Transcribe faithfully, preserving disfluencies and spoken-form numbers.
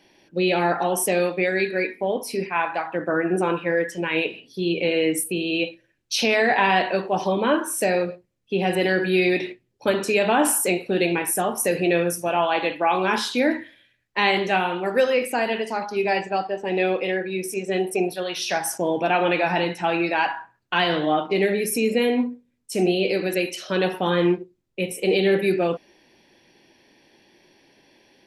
We are also very grateful to have Doctor Burns on here tonight. He is the chair at Oklahoma, so he has interviewed plenty of us, including myself, so he knows what all I did wrong last year. And um, we're really excited to talk to you guys about this. I know interview season seems really stressful, but I want to go ahead and tell you that I loved interview season. To me, it was a ton of fun. It's an interview both